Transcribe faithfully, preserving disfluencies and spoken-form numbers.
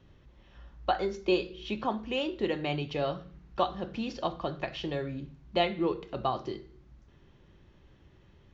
but instead she complained to the manager, got her piece of confectionery, then wrote about it.